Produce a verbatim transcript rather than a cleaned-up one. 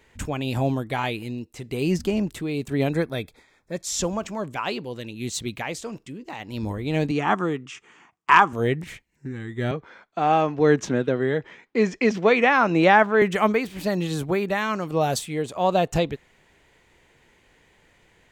twenty homer guy in today's game, two eighty, three hundred, like that's so much more valuable than it used to be. Guys don't do that anymore. You know, the average, average, there you go, um, wordsmith over here, is is way down. The average on base percentage is way down over the last few years, all that type of